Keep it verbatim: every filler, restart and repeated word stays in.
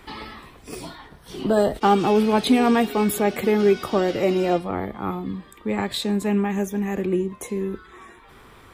But um, I was watching it on my phone, so I couldn't record any of our um, reactions, and my husband had to leave to